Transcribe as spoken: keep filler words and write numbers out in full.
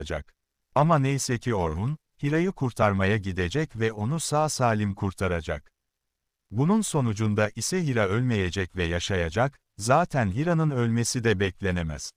olacak. Ama neyse ki Orhun, Hira'yı kurtarmaya gidecek ve onu sağ salim kurtaracak. Bunun sonucunda ise Hira ölmeyecek ve yaşayacak, zaten Hira'nın ölmesi de beklenemez.